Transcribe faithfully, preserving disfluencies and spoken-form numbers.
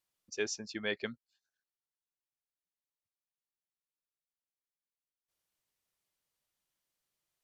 since you make him.